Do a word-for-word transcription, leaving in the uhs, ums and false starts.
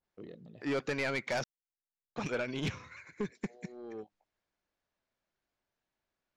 Yo tenía mi casa cuando era niño. Uh.